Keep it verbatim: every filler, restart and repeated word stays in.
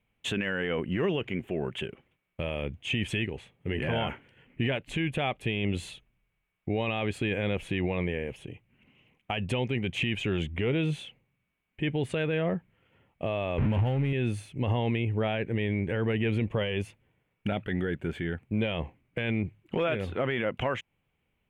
scenario you're looking forward to? Uh, Chiefs Eagles. I mean, yeah. come on. You got two top teams, one obviously N F C, one in the A F C. I don't think the Chiefs are as good as people say they are. Uh, Mahomes is Mahomes, right? I mean, everybody gives him praise. Not been great this year. No. And well, that's, you know, I mean, partially